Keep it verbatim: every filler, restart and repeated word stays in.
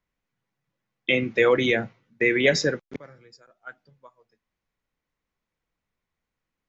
En teoría, debía servir para realizar actos bajo techo.